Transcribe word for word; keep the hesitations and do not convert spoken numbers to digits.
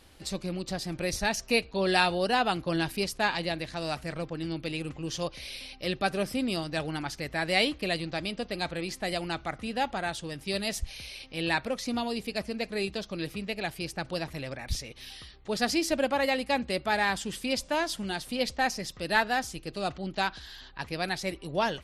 hecho que muchas empresas que colaboraban con la fiesta hayan dejado de hacerlo, poniendo en peligro incluso el patrocinio de alguna mascleta. De ahí que el Ayuntamiento tenga prevista ya una partida para subvenciones en la próxima modificación de créditos con el fin de que la fiesta pueda celebrarse. Pues así se prepara ya Alicante para sus fiestas, unas fiestas esperadas y que todo apunta a que van a ser igual